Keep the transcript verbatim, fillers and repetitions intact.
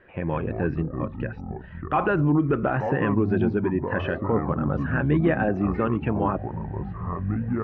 حمایت از این پادکست. قبل از ورود به بحث امروز اجازه بدید تشکر کنم از همه عزیزانی که محب